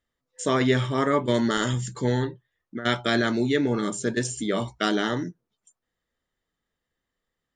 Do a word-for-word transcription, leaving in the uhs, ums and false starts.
سایه‌ها را با محو کن و قلموی مناسب سیاه قلم